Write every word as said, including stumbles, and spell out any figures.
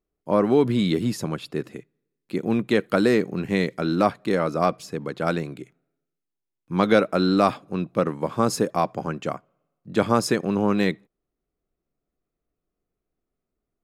اور وہ بھی یہی سمجھتے تھے کہ ان کے قلعے انہیں اللہ کے عذاب سے بچا لیں گے، مگر اللہ ان پر وہاں سے آ پہنچا جہاں سے انہوں نے